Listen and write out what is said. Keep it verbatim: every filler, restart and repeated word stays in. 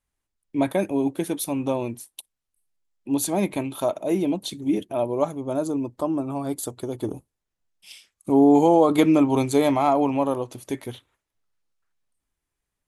ما كان وكسب صن داونز. موسيماني كان خ... اي ماتش كبير انا الواحد بيبقى نازل مطمن ان هو هيكسب كده كده. وهو جبنا البرونزية معاه اول مرة لو تفتكر.